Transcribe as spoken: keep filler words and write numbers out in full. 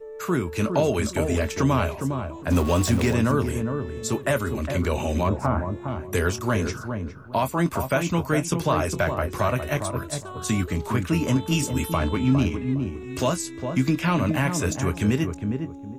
Crew can Crew always can go always the extra mile, extra mile, and the ones who get in early, in early, so everyone so can go home on time. on time. There's Grainger, Grainger, offering professional-grade supplies backed by product experts, so you can quickly and easily find what you need. Plus, you can count on access to a committed